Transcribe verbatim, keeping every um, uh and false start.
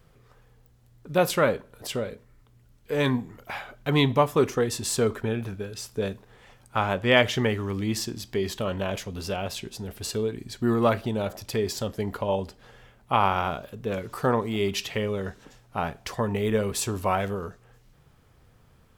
That's right. That's right. And I mean, Buffalo Trace is so committed to this that uh, they actually make releases based on natural disasters in their facilities. We were lucky enough to taste something called uh, the Colonel E H Taylor uh, Tornado Survivor